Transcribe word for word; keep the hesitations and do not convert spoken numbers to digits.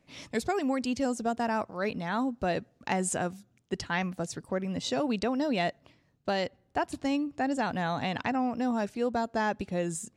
There's probably more details about that out right now, but as of the time of us recording the show, we don't know yet. But that's a thing that is out now, and I don't know how I feel about that because